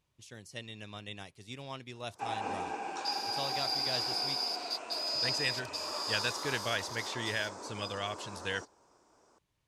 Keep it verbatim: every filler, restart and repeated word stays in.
insurance heading into Monday night, because you don't want to be left high and dry. That's all I got for you guys this week. Thanks, Andrew. Yeah, that's good advice. Make sure you have some other options there.